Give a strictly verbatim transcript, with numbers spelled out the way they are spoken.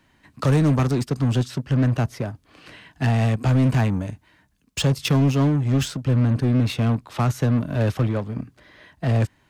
Kolejną bardzo istotną rzecz, suplementacja. E, pamiętajmy, przed ciążą już suplementujmy się kwasem e, foliowym. E,